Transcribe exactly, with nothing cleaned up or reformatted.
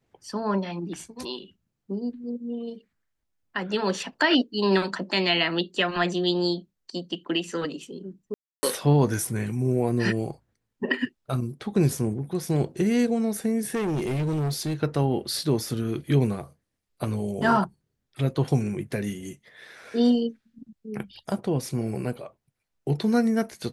そうなんですね。ええ。あ、でも社会人の方ならめっちゃ真面目に聞いてくれそうですね。そうですね。もうあの、あの、特にその僕はその英語の先生に英語の教え方を指導するような、あの、あ、プラットフォームにもいたり、ええ。あとはそのなんか、大人になってちょっ